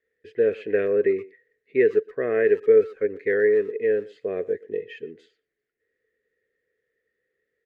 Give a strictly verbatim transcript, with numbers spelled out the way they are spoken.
his nationality, he is a pride of both Hungarian and Slavic nations.